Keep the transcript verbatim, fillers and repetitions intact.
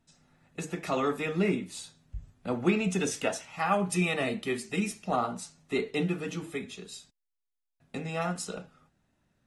is the color of their leaves. Now we need to discuss how D N A gives these plants their individual features. And the answer